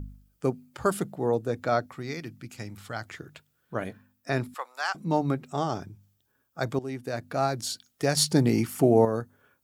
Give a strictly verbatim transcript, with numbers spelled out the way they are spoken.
the perfect world that God created became fractured. Right. And from that moment on, I believe that God's destiny for